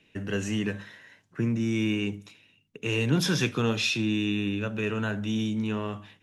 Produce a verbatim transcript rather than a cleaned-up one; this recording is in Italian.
del Brasile. Quindi, e non so se conosci, vabbè, Ronaldinho.